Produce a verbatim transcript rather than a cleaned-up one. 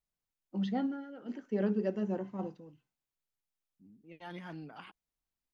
المشكلة ان انا لو قلت اختيارات بجد هتعرفها على طول. يعني هن